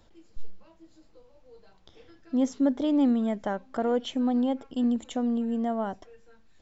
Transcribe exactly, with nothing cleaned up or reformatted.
не смотри на меня так короче монет и ни в чем не виноват